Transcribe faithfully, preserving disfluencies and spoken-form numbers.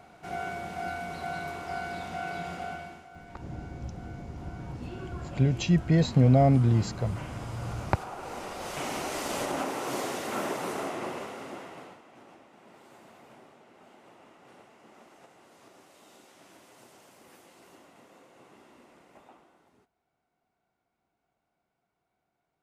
Включи песню на английском.